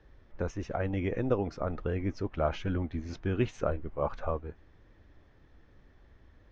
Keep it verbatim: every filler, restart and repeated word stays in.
dass ich einige Änderungsanträge zur Klarstellung dieses Berichts eingebracht habe.